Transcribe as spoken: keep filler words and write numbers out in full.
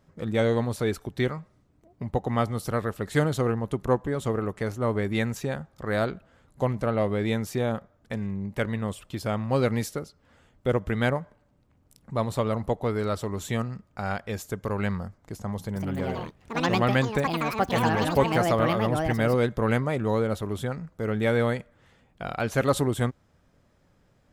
El día de hoy vamos a discutir un poco más nuestras reflexiones sobre el motu propio, sobre lo que es la obediencia real contra la obediencia en términos quizá modernistas. Pero primero vamos a hablar un poco de la solución a este problema que estamos teniendo el día de hoy. Normalmente en los podcasts hablamos primero del problema y luego de la solución, pero el día de hoy, al ser la solución